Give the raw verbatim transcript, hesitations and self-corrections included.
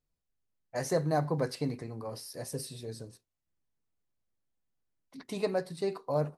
ऐसे अपने आप को बच के निकलूंगा उस ऐसे सिचुएशन से। ठीक है, मैं तुझे एक और